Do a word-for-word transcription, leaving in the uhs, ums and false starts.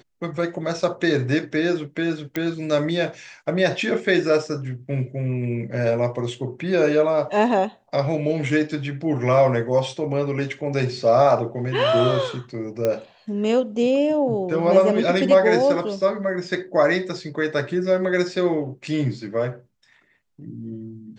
vai começa a perder peso, peso, peso. Na minha, a minha tia fez essa de, com, com é, laparoscopia e ela Aham. arrumou um jeito de burlar o negócio, tomando leite condensado, comendo doce e tudo. É. Meu Deus, Então ela, mas é não- muito ela emagreceu, ela perigoso. precisava emagrecer quarenta, cinquenta quilos, ela emagreceu quinze, vai.